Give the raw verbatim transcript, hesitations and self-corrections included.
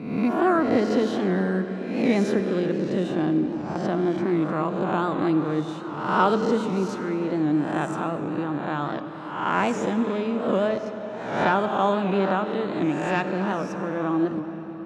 For a petitioner, and circulate a petition, have an attorney draw up the ballot language, how the petition needs to read, and then that's how it will be on the ballot. I simply put, shall the following be adopted, and exactly how it's worded on the